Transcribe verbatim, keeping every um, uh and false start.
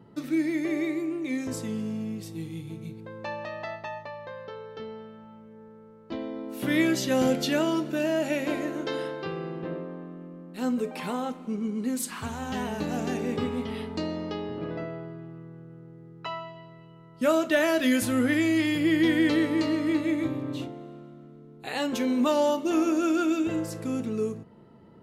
Living is easy. Fields are jumping and the cotton is high. Your daddy's rich and your mama's good looking.